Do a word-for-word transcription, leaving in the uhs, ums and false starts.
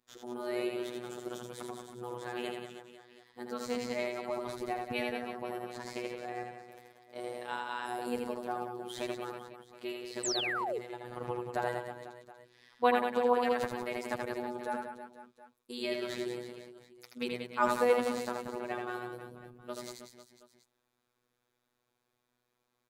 Uno de ellos que nosotros mismos no lo sabíamos. Entonces eh, no podemos tirar piedras, no podemos hacer eh, eh, a ir contra un ser humano que seguramente tiene la mejor voluntad de la vida. Bueno, yo voy a responder esta pregunta y es lo siguiente. Miren, a ustedes los están programando los